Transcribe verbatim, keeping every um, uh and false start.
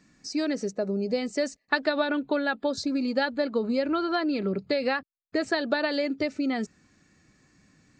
Acciones estadounidenses acabaron con la posibilidad del gobierno de Daniel Ortega de salvar al ente financiero.